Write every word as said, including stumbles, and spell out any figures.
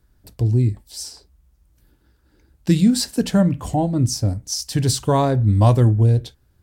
beliefs. The use of the term common sense to describe mother wit